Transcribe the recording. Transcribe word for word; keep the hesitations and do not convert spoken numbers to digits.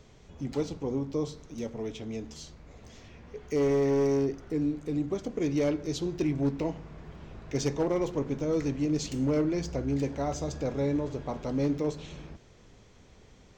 impuestos, productos y aprovechamientos. Eh, el, el impuesto predial es un tributo que se cobra a los propietarios de bienes inmuebles, también de casas, terrenos, departamentos,